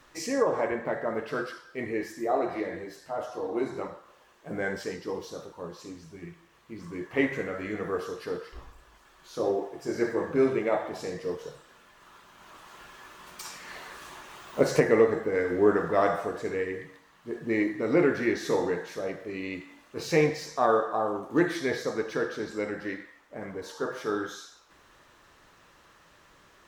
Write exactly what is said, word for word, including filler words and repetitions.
Cyril had impact on the church in his theology and his pastoral wisdom. And then Saint Joseph, of course, he's the he's the patron of the universal church. So it's as if we're building up to Saint Joseph. Let's take a look at the Word of God for today. The, the, the liturgy is so rich, right? The, the saints are our richness of the church's liturgy, and the scriptures